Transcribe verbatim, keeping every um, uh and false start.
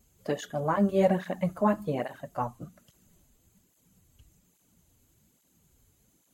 tusken langhierrige en koarthierrige katten.